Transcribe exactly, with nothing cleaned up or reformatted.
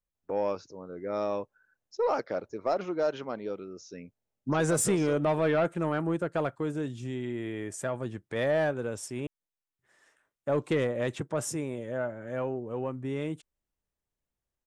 Boston é legal. Sei lá, cara, tem vários lugares maneiros, assim. Mas, assim, pensando... Nova York não é muito aquela coisa de selva de pedra, assim. É o quê? É tipo assim, é, é, o, é o ambiente